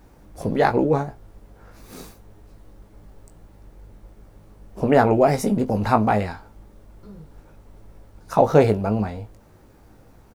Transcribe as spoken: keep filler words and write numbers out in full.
ผมอยากรู้ว่าผมอยากรู้ว่าไอ้สิ่งที่ผมทำไปอ่ะเขาเคยเห็นบ้างไหม